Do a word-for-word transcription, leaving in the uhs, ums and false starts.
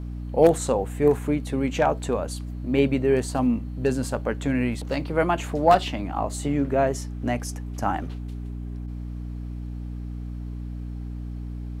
Also, feel free to reach out to us. Maybe there is some business opportunities. Thank you very much for watching. I'll see you guys next time.